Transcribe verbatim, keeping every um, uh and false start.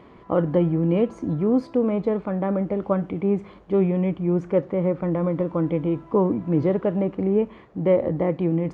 और the units use to major fundamental quantities, जो unit use करते हैं फंडामेंटल क्वांटिटी को मेजर करने के लिए, दैट यूनिट्स